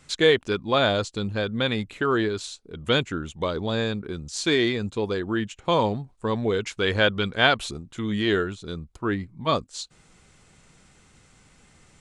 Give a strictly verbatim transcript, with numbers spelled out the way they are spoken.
escaped at last and had many curious adventures by land and sea until they reached home, from which they had been absent two years and three months.